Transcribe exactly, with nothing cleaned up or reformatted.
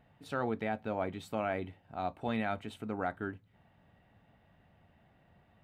Start with that though, I just thought I'd uh, point out, just for the record,